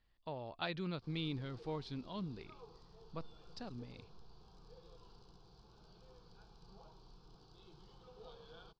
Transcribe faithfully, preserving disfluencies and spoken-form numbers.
Oh, I do not mean her fortune only, but tell me,